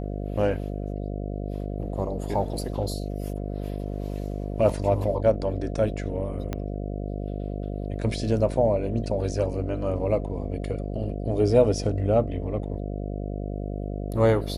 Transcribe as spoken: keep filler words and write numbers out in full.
Ouais. Donc voilà, on fera en conséquence. Ouais, faudra qu'on regarde dans le détail, tu vois. Et comme je t'ai dit la dernière fois, à la limite, on réserve même, euh, voilà quoi. Avec, euh, on, on réserve et c'est annulable et voilà quoi. Ouais, au pire.